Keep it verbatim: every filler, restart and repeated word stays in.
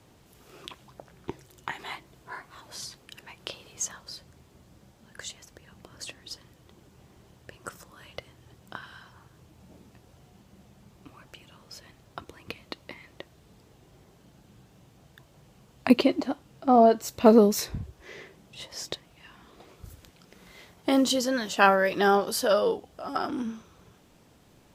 I'm at her house. I'm at Katie's house. Look, she has P O posters and Pink Floyd and uh, more Beatles and a blanket and I can't tell. Oh, it's puzzles. Just, yeah. And she's in the shower right now, so, um,